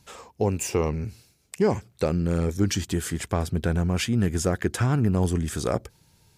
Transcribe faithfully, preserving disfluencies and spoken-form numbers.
Und ähm, ja, dann äh, wünsche ich dir viel Spaß mit deiner Maschine. Gesagt, getan, genauso lief es ab.